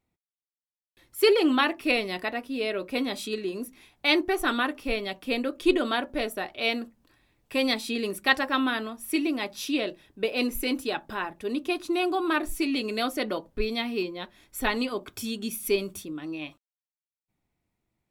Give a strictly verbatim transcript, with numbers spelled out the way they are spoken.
Siling mar Kenya kata kiero Kenya shillings en pesa mar Kenya kendo kido mar pesa en Kenya shillings. Kata kamano siling achiel be en senti apar. To nikech nengo mar siling ne osedok piny ahinya, sani ok ti gi senti mang'eny.